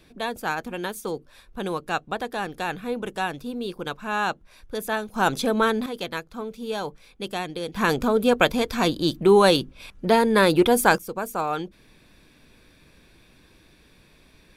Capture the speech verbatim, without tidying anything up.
ด้านสาธารณสุขผนวกกับมาตรการการให้บริการที่มีคุณภาพเพื่อสร้างความเชื่อมั่นให้แก่นักท่องเที่ยวในการเดินทางท่องเที่ยวประเทศไทยอีกด้วยด้านนายยุทธศักดิ์สุภศร